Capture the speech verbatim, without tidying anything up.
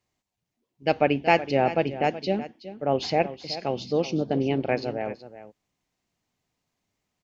De peritatge a peritatge, però el cert és que els dos no tenien res a veure.